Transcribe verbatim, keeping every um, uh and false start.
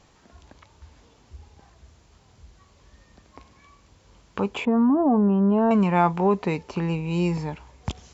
почему у меня не работает телевизор